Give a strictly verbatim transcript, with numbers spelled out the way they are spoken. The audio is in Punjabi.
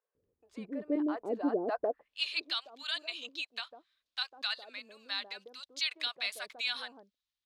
ਜੇਕਰ ਮੈਂ ਅੱਜ ਰਾਤ ਤੱਕ ਇਹ ਕੰਮ ਪੂਰਾ ਨਹੀਂ ਕੀਤਾ ਤਾਂ ਕੱਲ੍ਹ ਮੈਨੂੰ ਮੈਡਮ ਤੋਂ ਝਿੜਕਾਂ ਪੈ ਸਕਦੀਆਂ ਹਨ।